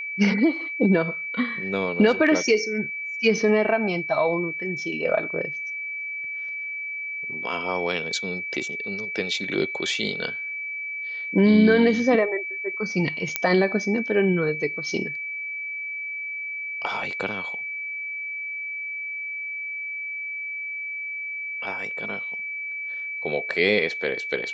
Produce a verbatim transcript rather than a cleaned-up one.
No, No, no es no, un pero sí plato. es un, sí es una herramienta o un utensilio o algo de esto. Ah, bueno, es un, ute- un utensilio de cocina. No Y, necesariamente es de cocina, está en la cocina, pero no es de cocina. ay, carajo, ay, carajo. ¿Cómo qué? Espera, espera,